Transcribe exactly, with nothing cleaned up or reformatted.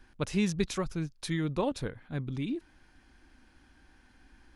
But he's betrothed to your daughter, I believe?